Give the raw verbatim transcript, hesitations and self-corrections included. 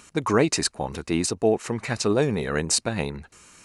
The greatest quantities are bought from Catalonia in Spain.